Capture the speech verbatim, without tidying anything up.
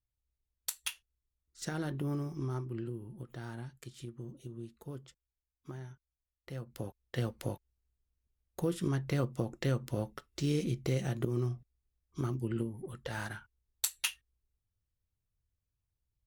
Cal adunu ma bulu otara kicibo i wi koc ma te opok te opok. Koc ma te opok te opok tye i te adunu ma bulu otara.